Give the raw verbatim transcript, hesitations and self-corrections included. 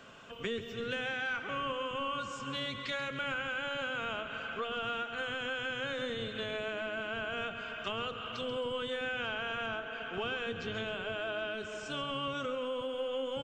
مثل حسنك ما رأينا قط يا وجه